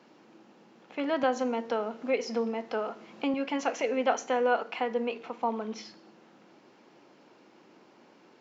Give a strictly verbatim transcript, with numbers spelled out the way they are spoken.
failure doesn't matter grades don't matter and you can succeed without stellar academic performance